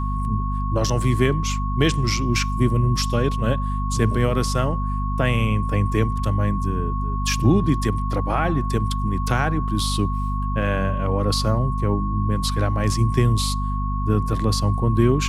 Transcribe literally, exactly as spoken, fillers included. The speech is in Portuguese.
nós não vivemos, mesmo os, os que vivem no mosteiro, não é? Sempre em oração, têm, têm tempo também de, de, de estudo e tempo de trabalho e tempo de comunitário, por isso a, a oração, que é o momento se calhar mais intenso de, de relação com Deus,